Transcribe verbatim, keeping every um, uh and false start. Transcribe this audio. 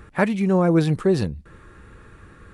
How did you know I was in prison?